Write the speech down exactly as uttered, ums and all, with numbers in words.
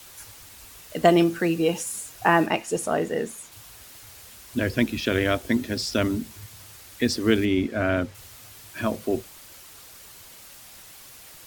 than in previous um, exercises. No, thank you, Shelley. I think it's um, it's a really uh, helpful